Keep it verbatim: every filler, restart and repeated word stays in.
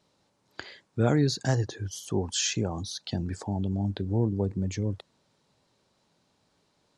Various attitudes towards Shias can be found among the worldwide majority.